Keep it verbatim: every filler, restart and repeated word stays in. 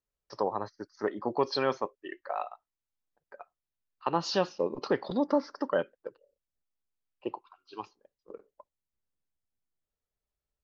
人とお話しするとすごい居心地の良さっていうか、なんか話しやすさ、特にこのタスクとかやってても結構感じますね。それは